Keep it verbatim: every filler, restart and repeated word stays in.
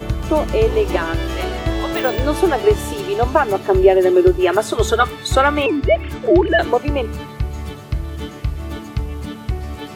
molto elegante, ovvero non sono aggressivi, non vanno a cambiare la melodia, ma sono solamente un movimento